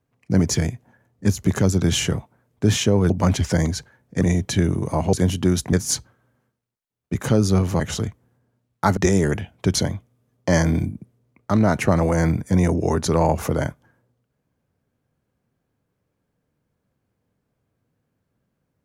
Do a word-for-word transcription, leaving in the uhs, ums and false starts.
Let me tell you, it's because of this show. This show is a bunch of things. I need to uh, host introduce. It's because of, actually, I've dared to sing. And I'm not trying to win any awards at all for that.